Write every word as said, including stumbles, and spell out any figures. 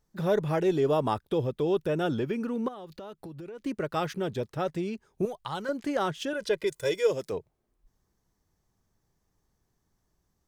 ઘર ભાડે લેવા માંગતો હતો તેના લિવિંગ રૂમમાં આવતા કુદરતી પ્રકાશના જથ્થાથી હું આનંદથી આશ્ચર્યચકિત થઈ ગયો હતો.